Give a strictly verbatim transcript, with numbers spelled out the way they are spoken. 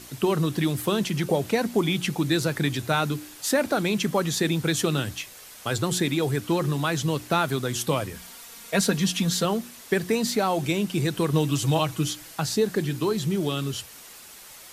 retorno triunfante de qualquer político desacreditado certamente pode ser impressionante, mas não seria o retorno mais notável da história. Essa distinção pertence a alguém que retornou dos mortos há cerca de dois mil anos